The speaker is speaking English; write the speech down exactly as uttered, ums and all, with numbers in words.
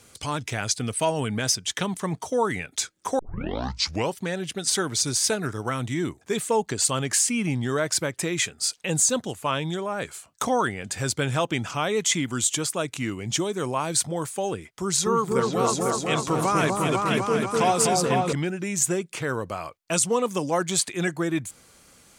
Podcast and the following message come from Corient. Corient Wealth Management Services centered around you. They focus on exceeding your expectations and simplifying your life. Corient has been helping high achievers just like you enjoy their lives more fully, preserve their wealth, and provide for the people, causes, and communities they care about. As one of the largest integrated